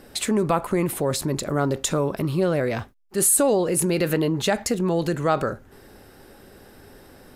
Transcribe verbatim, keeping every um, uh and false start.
extra nubuck reinforcement around the toe and heel area. The sole is made of an injected molded rubber.